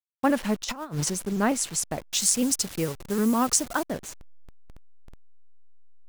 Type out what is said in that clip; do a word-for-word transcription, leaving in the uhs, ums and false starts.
One of her charms is the nice respect she seems to feel for the remarks of others.